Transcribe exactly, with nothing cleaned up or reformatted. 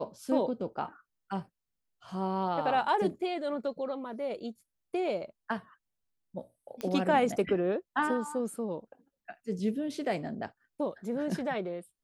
そういうことか。あ、はあ。だからある程度のところまで行って、あ、もう引き返してくる。そうそうそう。じゃ自分次第なんだ。そう、自分次第です。